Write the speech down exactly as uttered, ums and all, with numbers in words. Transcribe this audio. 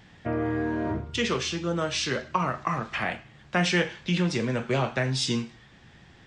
这首诗歌呢是二二拍，但是弟兄姐妹呢不要担心，